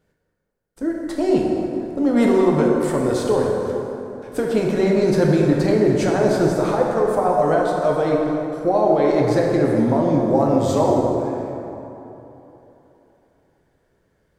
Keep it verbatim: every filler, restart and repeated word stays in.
Thirteen. Let me read a little bit from this story. Thirteen Canadians have been detained in China since the high-profile arrest of a Huawei executive Meng Wanzhou.